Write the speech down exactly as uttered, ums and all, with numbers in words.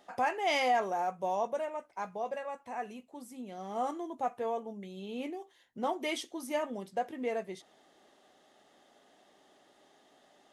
A panela, a abóbora, ela, a abóbora, ela tá ali cozinhando no papel alumínio. Não deixe cozinhar muito. Da primeira vez